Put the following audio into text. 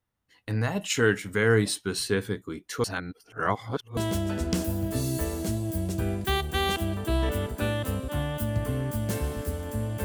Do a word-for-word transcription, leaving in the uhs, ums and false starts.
And that church very specifically took